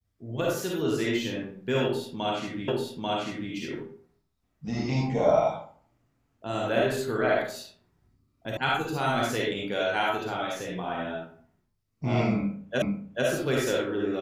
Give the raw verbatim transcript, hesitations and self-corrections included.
What civilization built Machu Picchu? Machu Picchu? The Inca. Uh, that is correct. Half the time I say Inca, half the time I say Maya. Um, that's, that's a place I really love.